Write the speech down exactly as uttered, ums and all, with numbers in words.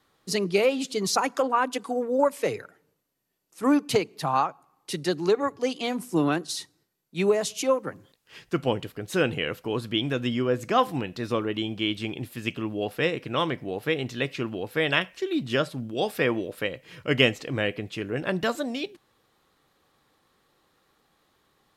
is engaged in psychological warfare through TikTok to deliberately influence U S children. The point of concern here, of course, being that the U S government is already engaging in physical warfare, economic warfare, intellectual warfare, and actually just warfare warfare against American children and doesn't need